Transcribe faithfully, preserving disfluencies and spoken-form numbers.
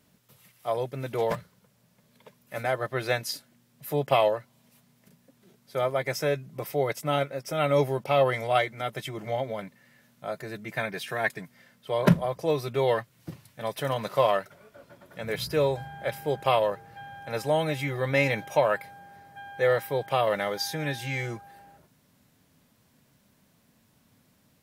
I'll open the door, and that represents full power. So like I said before, it's not it's not an overpowering light, not that you would want one, because uh, it'd be kind of distracting. So I'll, I'll close the door, and I'll turn on the car, and they're still at full power. And as long as you remain in park, they're at full power. Now as soon as you